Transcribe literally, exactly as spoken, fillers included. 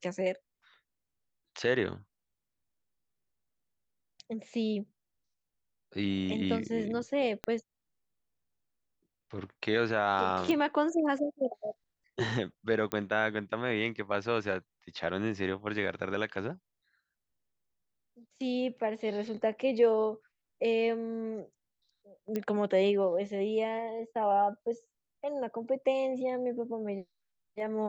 que hacer. ¿Serio? Sí, Y, entonces, y- no sé, pues, ¿por qué? O ¿qué, sea, qué me aconsejas hacer? pero cuenta, cuéntame bien qué pasó. O sea, ¿te echaron en serio por llegar tarde a la casa? Sí, parce, resulta que yo, em, como te digo, ese día estaba pues en una competencia, mi papá me llamó